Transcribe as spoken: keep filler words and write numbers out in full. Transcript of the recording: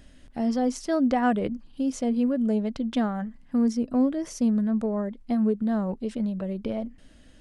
As I still doubted, he said he would leave it to John, who was the oldest seaman aboard, and would know if anybody did.